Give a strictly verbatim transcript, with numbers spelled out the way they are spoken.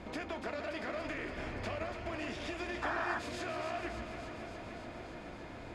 手と体に絡んで空っぽに引きずり込まれつつある。